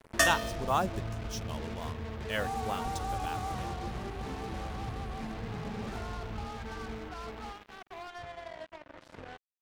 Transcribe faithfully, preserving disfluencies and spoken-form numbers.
That's what I've been teaching all along. Eric Blount took them after him.